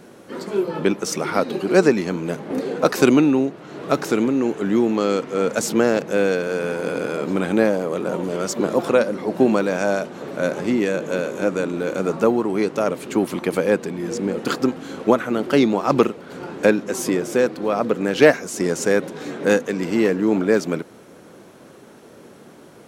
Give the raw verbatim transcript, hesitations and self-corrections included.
بالإصلاحات وغيره، هذا اللي يهمنا أكثر منه أكثر منه اليوم أسماء من هنا ولا أسماء أخرى. الحكومة لها هي هذا هذا الدور، وهي تعرف تشوف الكفاءات اللي لازمها وتخدم، ونحن نقيمه عبر السياسات وعبر نجاح السياسات اللي هي اليوم لازمة.